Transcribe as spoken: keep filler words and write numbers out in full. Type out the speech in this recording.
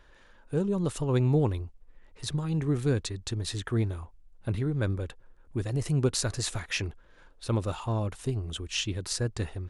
Early on the following morning, his mind reverted to Missus Greenough, and he remembered, with anything but satisfaction, some of the hard things which she had said to him.